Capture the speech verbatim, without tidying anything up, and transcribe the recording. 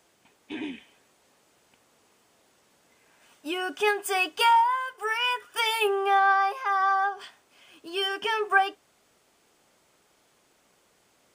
You can take everything I have. You can break